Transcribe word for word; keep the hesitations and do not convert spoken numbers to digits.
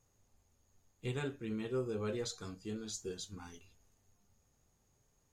Era el primero de varias canciones de Smile.